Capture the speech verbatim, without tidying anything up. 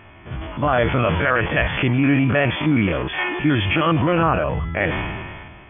Live from the Veritex Community Bank Studios, here's John Granato and